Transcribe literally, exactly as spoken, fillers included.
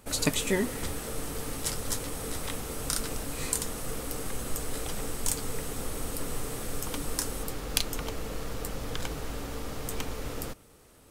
texture.